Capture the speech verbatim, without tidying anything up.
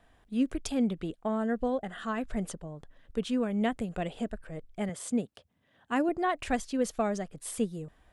You pretend to be honorable and high-principled, but you are nothing but a hypocrite and a sneak. I would not trust you as far as I could see you.